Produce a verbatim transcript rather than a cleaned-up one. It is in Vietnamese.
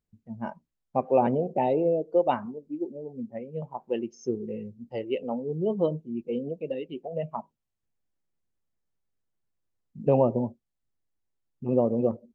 chẳng hạn, hoặc là những cái cơ bản như ví dụ như mình thấy như học về lịch sử để thể hiện lòng yêu nước hơn thì cái những cái đấy thì cũng nên học. Đúng rồi, đúng rồi, đúng rồi, đúng rồi.